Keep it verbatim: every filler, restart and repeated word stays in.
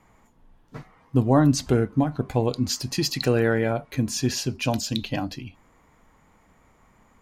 The Warrensburg Micropolitan Statistical Area consists of Johnson County.